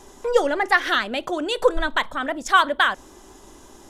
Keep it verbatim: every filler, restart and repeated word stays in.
อยู่แล้วมันจะหายไหมคุณนี่คุณกำลังปัดความรับผิดชอบหรือเปล่า